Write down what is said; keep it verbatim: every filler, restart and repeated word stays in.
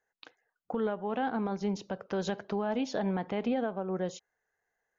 Col·labora amb els inspectors actuaris en matèria de valoració.